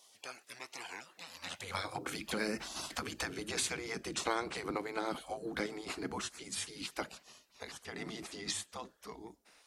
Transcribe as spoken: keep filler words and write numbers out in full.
Ten Imetr nebývá obvyklé, to víte, vyděsili je ty články v novinách o údajných nebožtvících, tak nechtěli mít jistotu.